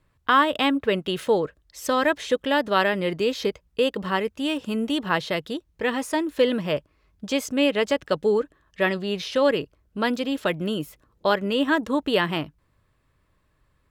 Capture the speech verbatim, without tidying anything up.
I am twenty four Saurabh Shukla द्वारा निर्देशित एक भारतीय हिंदी भाषा की प्रहसन फ़िल्म है जिसमें रजत कपूर, रणवीर शोरे, मंजरी फडनीस और नेहा धूपिया हैं।